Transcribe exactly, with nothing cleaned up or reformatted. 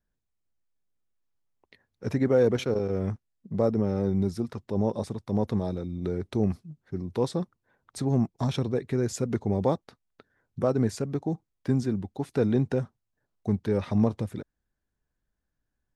هتيجي بقى يا باشا، بعد ما نزلت الطما... عصير الطماطم على التوم في الطاسة، تسيبهم عشر دقايق كده يتسبكوا مع بعض. بعد ما يتسبكوا تنزل بالكفتة اللي انت كنت حمرتها في